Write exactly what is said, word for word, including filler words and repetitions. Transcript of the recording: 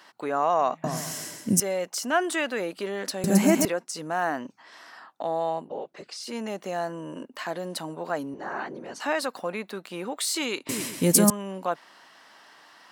고요. 어. 이제 지난주에도 얘기를 저희가 해드렸지만 어, 뭐 백신에 대한 다른 정보가 있나 아니면 사회적 거리두기 혹시 예전과